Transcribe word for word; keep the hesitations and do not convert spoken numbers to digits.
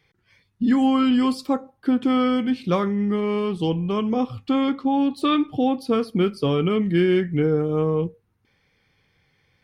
Julius fackelte nicht lange, sondern machte kurzen Prozess mit seinem Gegner.